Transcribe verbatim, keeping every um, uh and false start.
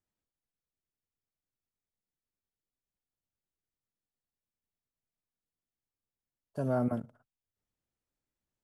تماما.